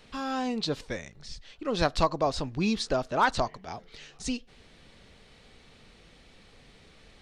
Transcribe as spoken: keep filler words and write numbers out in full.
kinds of things. You don't just have to talk about some weave stuff that I talk about. See,